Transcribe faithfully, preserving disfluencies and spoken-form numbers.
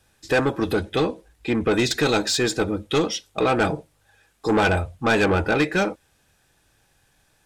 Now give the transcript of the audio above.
Sistema protector que impedisca l'accés de vectors a la nau, com ara malla metàl·lica